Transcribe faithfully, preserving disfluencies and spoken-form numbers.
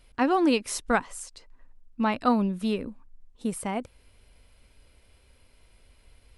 "I've only expressed my own view," he said.